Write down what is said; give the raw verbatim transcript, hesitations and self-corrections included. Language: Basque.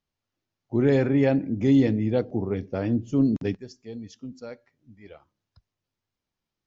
Gure herrian gehien irakur eta entzun daitezkeen hizkuntzak dira.